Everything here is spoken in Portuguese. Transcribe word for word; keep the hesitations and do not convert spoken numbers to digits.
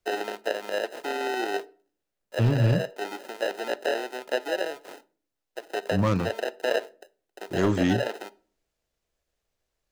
Pega na internet, uhum. é, você vai ver na internet. Mano, eu vi.